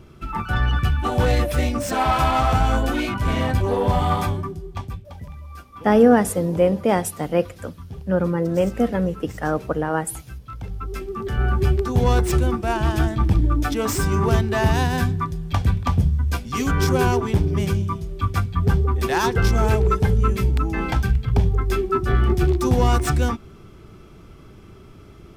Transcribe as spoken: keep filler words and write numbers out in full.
The way things are, we can't go on. Tallo ascendente hasta recto, normalmente ramificado por la base. Towards combined, just you and I. You try with me, and I try with you. Towards combined.